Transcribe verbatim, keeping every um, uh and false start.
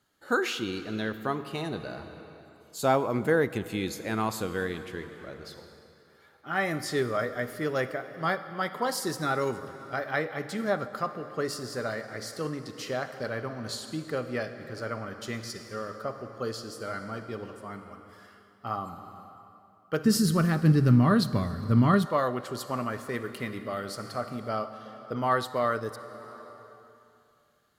Hershey, and they're from Canada. So I'm very confused and also very intrigued by this one. I am too. I, I feel like I, my, my quest is not over. I, I, I do have a couple places that I, I still need to check that I don't want to speak of yet because I don't want to jinx it. There are a couple places that I might be able to find one. Um, but this is what happened to the Mars bar. The Mars bar, which was one of my favorite candy bars. I'm talking about the Mars bar that's